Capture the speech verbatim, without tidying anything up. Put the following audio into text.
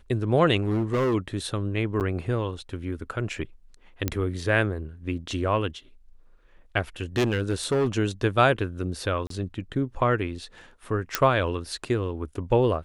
In the morning we rode to some neighboring hills to view the country, and to examine the geology. After dinner the soldiers divided themselves into two parties for a trial of skill with the bola.